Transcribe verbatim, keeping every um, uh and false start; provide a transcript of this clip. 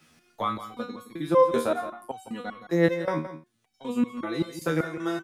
quando questo episodio sarà o sul mio canale Telegram o sul canale Instagram